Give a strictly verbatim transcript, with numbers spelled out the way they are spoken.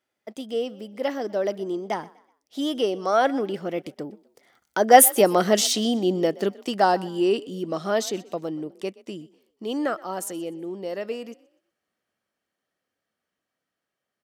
ಅತಿಗೆ ವಿಗ್ರಹದೊಳಗಿನಿಂದ ಹೀಗೆ ಮಾರ್ನುಡಿ ಹೊರಟಿತು. ಅಗಸ್ತ್ಯ ಮಹರ್ಷಿ ನಿನ್ನ ತೃಪ್ತಿಗಾಗಿಯೇ ಈ ಮಹಾಶಿಲ್ಪವನ್ನು ಕೆತ್ತಿ ನಿನ್ನ ಆಸೆಯನ್ನು ನೆರವೇರಿ